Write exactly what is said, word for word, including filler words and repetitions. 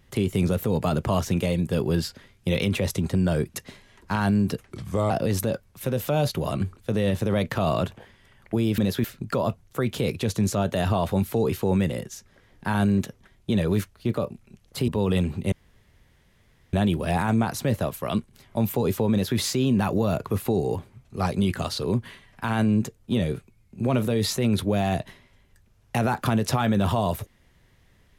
two things I thought about the passing game that was, you know, interesting to note. And that is that for the first one, for the for the red card, we've minutes we've got a free kick just inside their half on forty-four minutes, and you know we've you've got T-ball in, in anywhere and Matt Smith up front on forty-four minutes. We've seen that work before, like Newcastle, and you know one of those things where at that kind of time in the half,